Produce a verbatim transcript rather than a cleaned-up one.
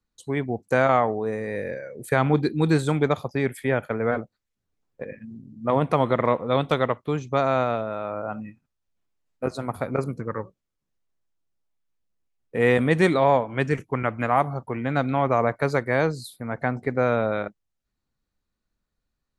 تصويب وبتاع و... وفيها مود مود الزومبي ده خطير فيها، خلي بالك. لو انت ما جرب لو انت جربتوش بقى يعني، لازم أخ... لازم تجربه. إيه، ميدل اه ميدل كنا بنلعبها كلنا، بنقعد على كذا جهاز في مكان كده.